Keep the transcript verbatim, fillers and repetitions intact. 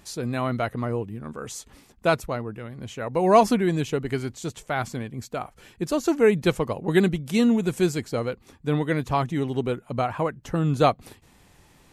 And now I'm back in my old universe. That's why we're doing this show. But we're also doing this show because it's just fascinating stuff. It's also very difficult. We're going to begin with the physics of it. Then we're going to talk to you a little bit about how it turns up.